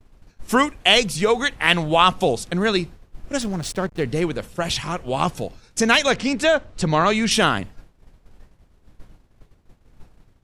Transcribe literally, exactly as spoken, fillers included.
Fruit, eggs, yogurt, and waffles. And really, who doesn't want to start their day with a fresh, hot waffle? Tonight, La Quinta, tomorrow you shine.